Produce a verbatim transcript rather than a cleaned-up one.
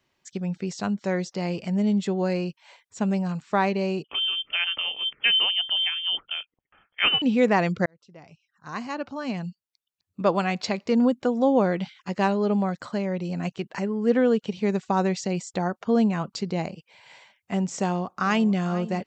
Thanksgiving feast on Thursday, and then enjoy something on Friday. I didn't hear that in prayer today. I had a plan. But when I checked in with the Lord, I got a little more clarity, and I could, I literally could hear the Father say, start pulling out today. And so I know that